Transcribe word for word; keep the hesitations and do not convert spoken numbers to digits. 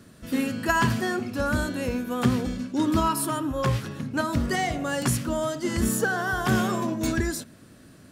Ficar tentando em vão, o nosso amor não tem mais condição.